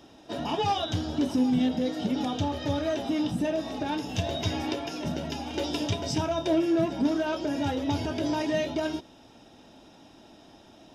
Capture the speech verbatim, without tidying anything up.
আবার কিছু নিয়ে দেখি বাবা পরে জিন্সের প্যান্ট, সারা বলল ঘুরা বেড়াই মাথাতে নাই রে জ্ঞান।